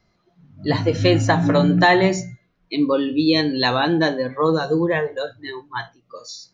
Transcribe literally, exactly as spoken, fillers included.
Las defensas frontales envolvían la banda de rodadura de los neumáticos.